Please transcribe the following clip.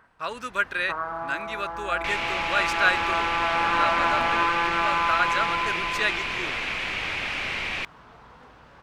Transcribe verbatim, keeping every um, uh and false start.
ಹೌದು ಭಟ್ರೆ, ನಂಗಿವತ್ತು ಅಡ್ಗೆ ತುಂಬಾ ಇಷ್ಟ ಆಯ್ತು. ಎಲ್ಲ ಪದಾರ್ಥಗಳು ತುಂಬಾ ತಾಜಾ ಮತ್ತೆ ರುಚಿಯಾಗಿದ್ವು.